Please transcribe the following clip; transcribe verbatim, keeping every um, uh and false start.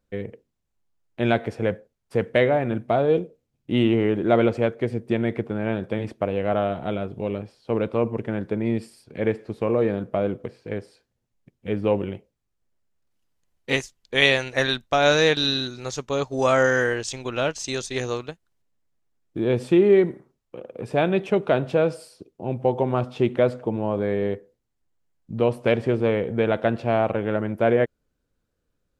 eh, en la que se le se pega en el pádel y la velocidad que se tiene que tener en el tenis para llegar a, a las bolas, sobre todo porque en el tenis eres tú solo y en el pádel pues es, es doble. Es, en el pádel no se puede jugar singular, sí o sí es doble. Eh, sí, eh, se han hecho canchas un poco más chicas, como de dos tercios de, de la cancha reglamentaria,